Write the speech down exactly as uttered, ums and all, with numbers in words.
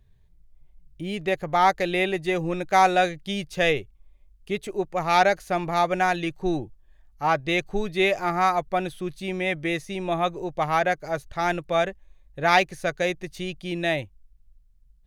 ई देखबाक लेल जे हुनका लग की छै, किछु उपहारक सम्भावना लिखू, आ देखू जे अहाँ अपन सूचीमे बेसी महग उपहारक स्थान पर राखि सकैत छी कि नहि।